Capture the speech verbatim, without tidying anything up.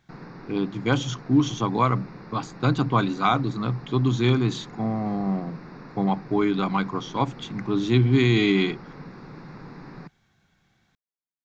é, diversos cursos agora bastante atualizados, né? Todos eles com, com o apoio da Microsoft, inclusive